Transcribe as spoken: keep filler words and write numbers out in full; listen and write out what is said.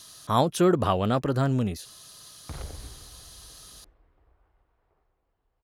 हांव चड भावनाप्रधान मनीस.